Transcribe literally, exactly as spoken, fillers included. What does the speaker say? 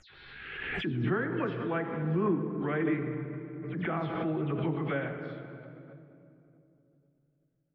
is very much like Luke writing the Gospel in the book of Acts.